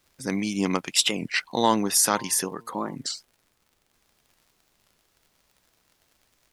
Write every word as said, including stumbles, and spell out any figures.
as a medium of exchange, along with Saudi silver coins.